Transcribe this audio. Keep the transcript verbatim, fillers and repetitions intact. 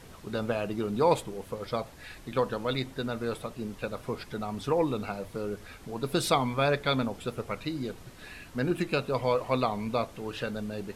och den värdegrund jag står för. Så att det är klart jag var lite nervös att inträda förstenamnsrollen här, för, både för samverkan men också för partiet. Men nu tycker jag att jag har, har landat och känner mig